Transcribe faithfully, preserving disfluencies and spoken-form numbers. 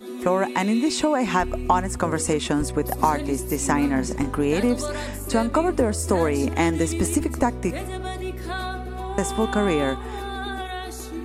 Flora, and in this show I have honest conversations with artists, designers, and creatives to uncover their story and the specific tactics of a successful career